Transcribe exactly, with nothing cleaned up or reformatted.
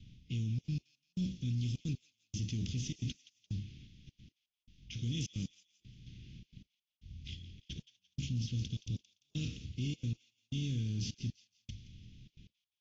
Et au moment où Nirvan, ils étaient oppressés. Tu connais ça? Une histoire de et, et euh, c'était